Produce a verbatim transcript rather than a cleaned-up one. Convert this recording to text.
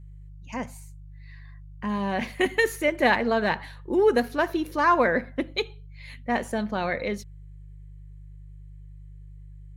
Yes. Uh, Cinta, I love that. Ooh, the fluffy flower. That sunflower is